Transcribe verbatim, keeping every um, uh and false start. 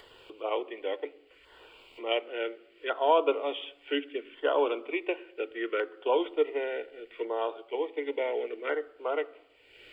gebouwd in dakken. Maar uh, ja, ouder als vijftien jaar en dertig, dat hier bij het klooster, uh, het voormalige kloostergebouw aan de markt, markt